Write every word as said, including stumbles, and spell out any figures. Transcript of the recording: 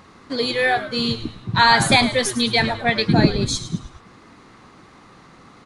Leader of the uh, centrist New Democratic Coalition.